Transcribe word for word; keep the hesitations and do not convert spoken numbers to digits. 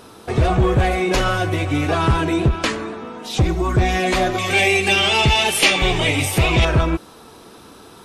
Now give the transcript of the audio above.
యముడైనా దిగిరాని శివుడే ఎదురైనా సమమై సమరం